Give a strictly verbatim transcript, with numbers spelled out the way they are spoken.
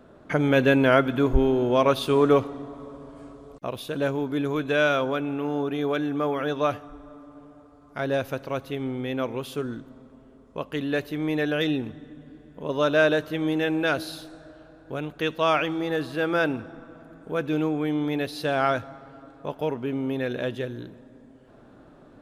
محمدًا عبده ورسوله أرسله بالهدى والنور والموعظة على فترة من الرسل وقلة من العلم وضلالة من الناس وانقطاع من الزمان ودنو من الساعة وقرب من الأجل.